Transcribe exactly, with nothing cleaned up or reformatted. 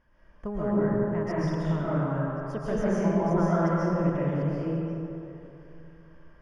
Thor asks to Carmine, suppressing all signs of prejudice.